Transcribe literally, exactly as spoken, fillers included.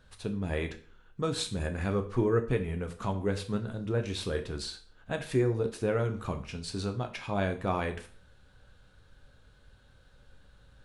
made, most men have a poor opinion of congressmen and legislators, and feel that their own conscience is a much higher guide